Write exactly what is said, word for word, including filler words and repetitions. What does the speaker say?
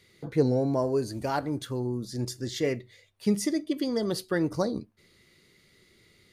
Up your lawnmowers and gardening tools into the shed, consider giving them a spring clean.